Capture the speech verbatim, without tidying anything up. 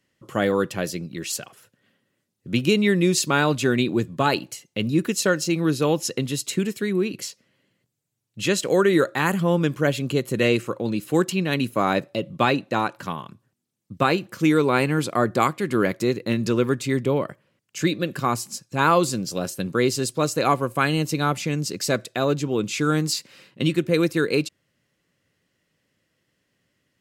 prioritizing yourself. Begin your new smile journey with Byte, and you could start seeing results in just two to three weeks. Just order your at-home impression kit today for only fourteen ninety-five at byte dot com. Byte clear aligners are doctor-directed and delivered to your door. Treatment costs thousands less than braces, plus they offer financing options, accept eligible insurance, and you could pay with your H